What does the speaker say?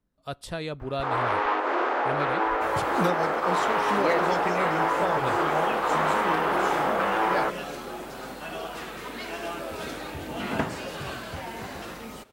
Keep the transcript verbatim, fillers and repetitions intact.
अच्छा या बुरा नहीं है। Am I right? No, but also sure yes. I can hear you fine. Yeah.